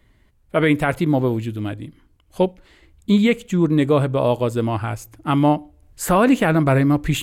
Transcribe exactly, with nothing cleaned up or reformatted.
و به این ترتیب ما به وجود اومدیم. خب این یک جور نگاه به آغاز ما هست، اما سوالی که الان برای ما پیش